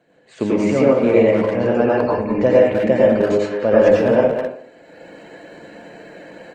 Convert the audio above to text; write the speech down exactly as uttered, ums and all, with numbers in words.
Su misión era encontrar al blanco militar africano para ayudar